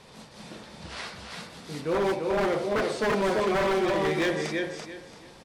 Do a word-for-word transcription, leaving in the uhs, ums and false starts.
You don't want to put so much oil in it, it gets